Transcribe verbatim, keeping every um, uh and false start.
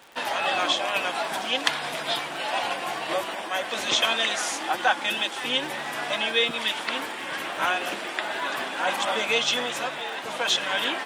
My position is attacking midfield, anywhere in the midfield, and I play against Jimmy professionally.